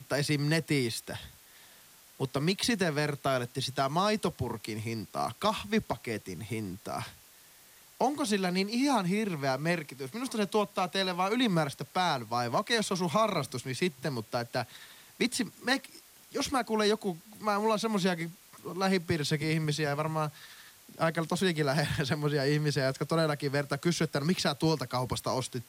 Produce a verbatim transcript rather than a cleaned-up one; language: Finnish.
esim. Netistä. Mutta miksi te vertailette sitä maitopurkin hintaa, kahvipaketin hintaa? Onko sillä niin ihan hirveä merkitys? Minusta se tuottaa teille vaan ylimääräistä päänvaivaa. Okei, jos on sun harrastus, niin sitten, mutta että vitsi, me, jos mä kuulen joku, mä, mulla on semmosiakin lähipiirissäkin ihmisiä ja varmaan aika tosiaankin lähellä semmosia ihmisiä, jotka todellakin vertaa kysyä, että no, miksi sä tuolta kaupasta ostit